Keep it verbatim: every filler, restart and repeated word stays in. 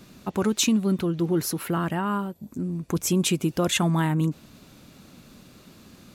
A apărut și în Vântul Duhul Suflarea, puțin cititori și-au mai amintit